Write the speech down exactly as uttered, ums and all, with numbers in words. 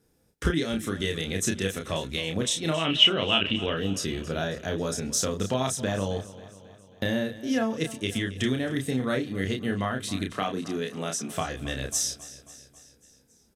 pretty unforgiving. It's a difficult game, which, you know, I'm sure a lot of people are into, but I, I wasn't. So the boss battle, uh, you know, if, if you're doing everything right and you're hitting your marks, you could probably do it in less than five minutes.